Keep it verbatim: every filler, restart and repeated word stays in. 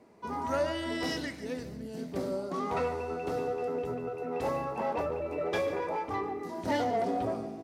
Really gave me a buzz.